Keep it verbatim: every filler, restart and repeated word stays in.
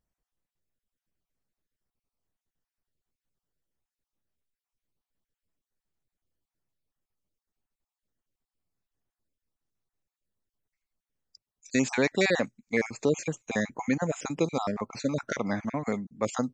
Sí, se ve que eh, ustedes este, combinan bastante la, lo que son las carnes, ¿no? Eh, Bastante